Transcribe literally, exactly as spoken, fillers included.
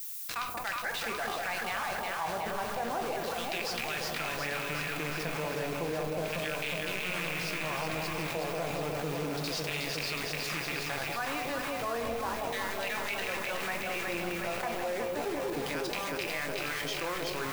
Half of our grocery budget right now, right now, all within like their mortgage. There's a place to building, we all see more homeless people that work who lose to stays, so we can see the effect. Why are you just going back there? Like, I'm going to go build my baby. Gas pump and stores where